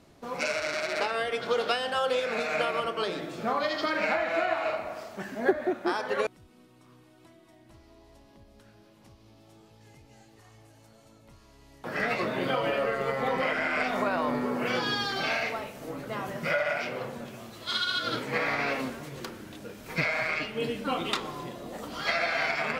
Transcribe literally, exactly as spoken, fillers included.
Alright, he put a band on him, he's not going to bleed. Don't anybody pass out. I have to do Well.